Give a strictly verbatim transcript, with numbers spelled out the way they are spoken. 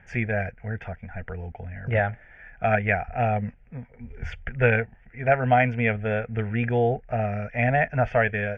see that we're talking hyper-local here. But, yeah. Uh, yeah. Um, the that reminds me of the the Regal uh, annex. No, sorry, the